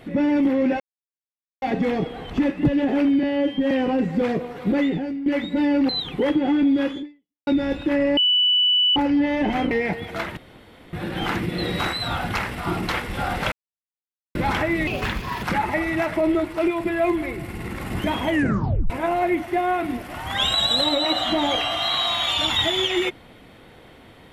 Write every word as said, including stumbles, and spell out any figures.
بمولاجو شد الهمة رزو ما يهمك بم وبهمة مدي عليها الريح تحية تحية لكم من قلوب الأمي تحية نار الشام الله أكبر تحية